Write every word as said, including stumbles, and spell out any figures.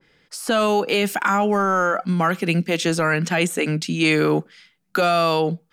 So if our marketing pitches are enticing to you, go,